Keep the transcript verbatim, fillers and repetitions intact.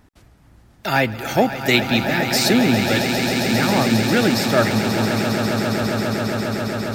I'd hoped they'd be back soon, but now I'm really starting to wonder.